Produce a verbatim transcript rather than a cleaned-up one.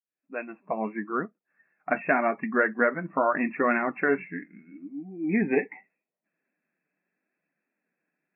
the Nostalgia Group. A shout out to Greg Revan for our intro and outro sh- music.